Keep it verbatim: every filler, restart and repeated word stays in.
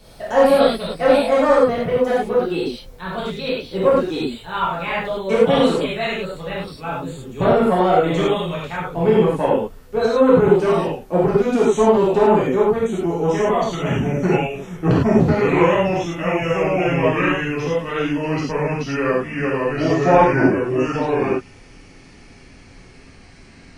Eu, eu, eu vou perguntar em português. Ah, português? Em português. Ah, magari tu ripeti questo tempo sull'albo di soggiorno. Fammi parlare, a me non fallo. Perché noi perguntiamo, a partito sono Tony, eu penso che o sono Erramos en el tema de que nos ha traído esta noche aquí a la mesa de